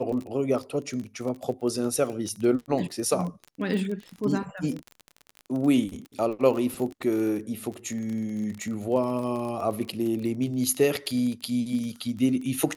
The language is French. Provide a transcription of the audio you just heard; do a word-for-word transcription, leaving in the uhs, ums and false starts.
Re- Regarde, toi, tu, tu vas proposer un service de langue, c'est ça? Ouais, je vais proposer un Il- service. il- oui, alors il faut que, il faut que tu, tu vois avec les, les ministères qui, qui, qui dé- il faut que